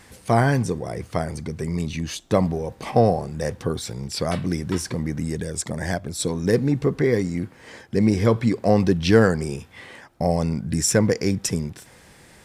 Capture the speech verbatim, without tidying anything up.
finds a wife, finds a good thing, means you stumble upon that person. So I believe this is going to be the year that's going to happen. So let me prepare you. Let me help you on the journey on December eighteenth.